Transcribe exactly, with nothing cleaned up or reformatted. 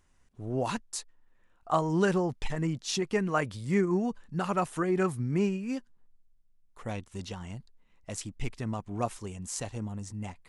What? A little penny chicken like you, not afraid of me?" cried the giant, as he picked him up roughly and set him on his neck.